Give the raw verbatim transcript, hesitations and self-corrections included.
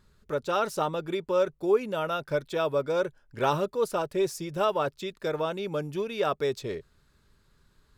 પ્રચાર સામગ્રી પર કોઈ નાણાં ખર્ચ્યા વગર ગ્રાહકો સાથે સીધા વાતચીત કરવાની મંજૂરી આપે છે.